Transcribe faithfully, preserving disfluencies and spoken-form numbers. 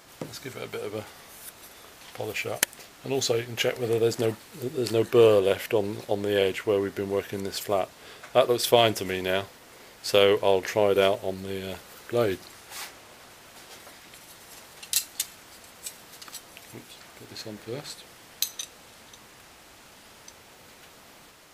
Let's give it a bit of a polish up, and also you can check whether there's no there's no burr left on on the edge where we've been working this flat. That looks fine to me now, so I'll try it out on the uh, blade. Oops, put this on first.